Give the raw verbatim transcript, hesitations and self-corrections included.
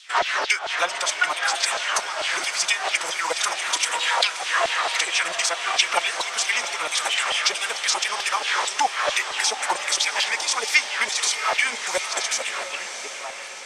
La limitation climatique est le difficile et pour une localité je ne dis ça, j'ai parlé parce que les niveaux de la question je ne peux sentir notre débat tout des questions économiques et sociales mais qui sont les filles d'une institution d'une nouvelle institution